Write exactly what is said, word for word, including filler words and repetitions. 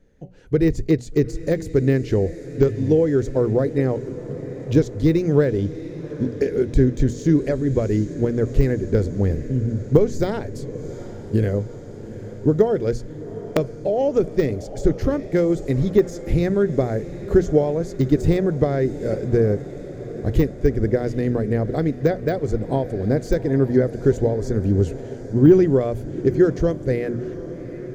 But it's it's it's exponential. The lawyers are right now just getting ready to to sue everybody when their candidate doesn't win. Mm-hmm. Both sides, you know. Regardless of all the things, so Trump goes and he gets hammered by Chris Wallace. He gets hammered by uh, the I can't think of the guy's name right now, but I mean that that was an awful one. That second interview after Chris Wallace interview was really rough. If you're a Trump fan,